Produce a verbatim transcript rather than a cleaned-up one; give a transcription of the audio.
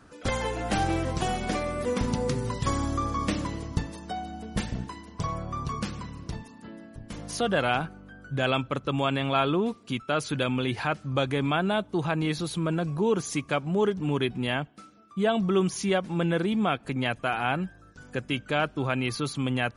Saudara, dalam pertemuan yang lalu kita sudah melihat bagaimana Tuhan Yesus menegur sikap murid-muridnya yang belum siap menerima kenyataan ketika Tuhan Yesus menyatakan